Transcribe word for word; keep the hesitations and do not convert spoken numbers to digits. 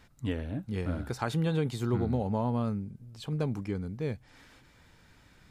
예. 예. 그러니까 사십 년 전 기술로 음. 보면 어마어마한 첨단 무기였는데